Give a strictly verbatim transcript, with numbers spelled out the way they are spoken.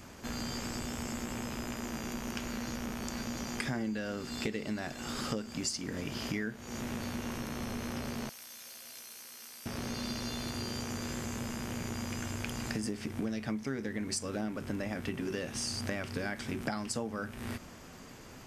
kind of get it in that hook you see right here. Because if when they come through, they're going to be slowed down, but then they have to do this. They have to actually bounce over